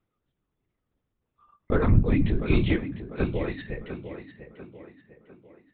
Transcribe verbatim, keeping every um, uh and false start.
But I'm going to Egypt, the boy said, the boy said, the boy said, the boy said.